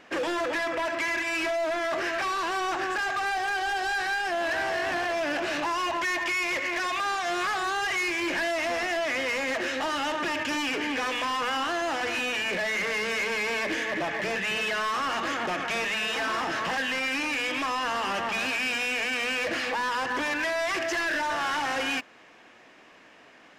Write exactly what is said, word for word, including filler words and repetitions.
दूध बकरियों का सब आपकी कमाई है, आपकी कमाई है। बकरियां बकरियां हलीमा की आपने चराई।